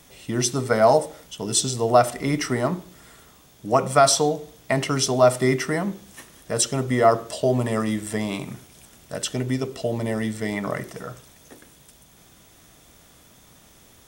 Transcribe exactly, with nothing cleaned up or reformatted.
Here's the valve. So this is the left atrium. What vessel enters the left atrium? That's going to be our pulmonary vein. That's going to be the pulmonary vein right there.